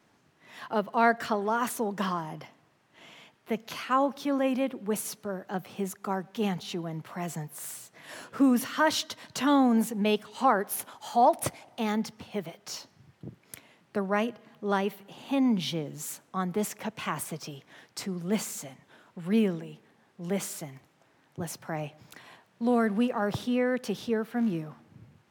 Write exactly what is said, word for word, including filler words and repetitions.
of our colossal God, the calculated whisper of his gargantuan presence, whose hushed tones make hearts halt and pivot. The right life hinges on this capacity to listen, really listen. Let's pray. Lord, we are here to hear from you.